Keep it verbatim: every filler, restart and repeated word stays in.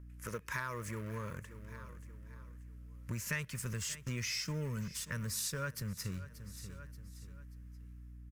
for the power of your word. We thank you for the, the assurance and the certainty